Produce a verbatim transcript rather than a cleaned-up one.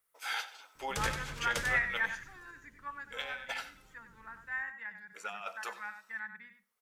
Pure, ma cioè, sedia, non è... siccome sono all'inizio sulla sedia, cerco esatto. di stare con la schiena dritta.